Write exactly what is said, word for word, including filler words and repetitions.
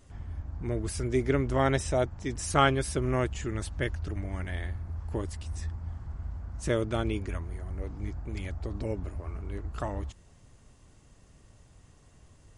Mogu sam da igram dvanaest sati, sanjao sam noću na Spektrumu one kockice. Ceo dan igram i ono, nije to dobro, ono, kao